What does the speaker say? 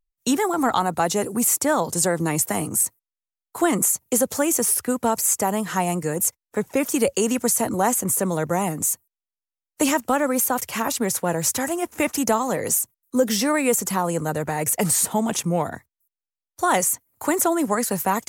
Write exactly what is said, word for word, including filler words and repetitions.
Even when we're on a budget, we still deserve nice things. Quince is a place to scoop up stunning high-end goods for fifty to eighty percent less than similar brands. They have buttery soft cashmere sweaters starting at fifty dollars, luxurious Italian leather bags, and so much more. Plus, Quince only works with factories